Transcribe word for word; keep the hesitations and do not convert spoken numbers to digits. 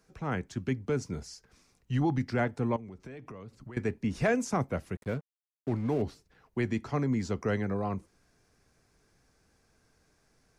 apply to big business. You will be dragged along with their growth, whether it be here in South Africa or north, where the economies are growing at around